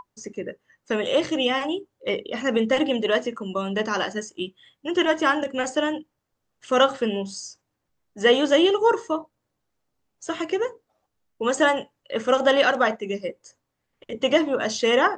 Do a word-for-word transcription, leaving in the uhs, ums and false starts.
كده. فمن الاخر يعني احنا بنترجم دلوقتي الكومباوندات على اساس ايه؟ ان انت دلوقتي عندك مثلا فراغ في النص زيه زي الغرفة، صح كده؟ ومثلا الفراغ ده ليه اربع اتجاهات، اتجاه بيبقى الشارع